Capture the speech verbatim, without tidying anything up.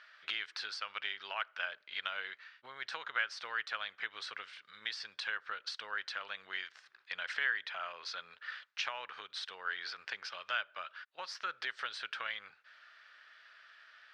give to somebody like that. You know, when we talk about storytelling, people sort of misinterpret storytelling with, you know, fairy tales and childhood stories and things like that. But what's the difference between